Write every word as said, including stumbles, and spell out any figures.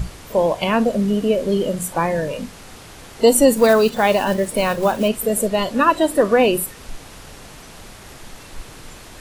and immediately inspiring. This is where we try to understand what makes this event not just a race,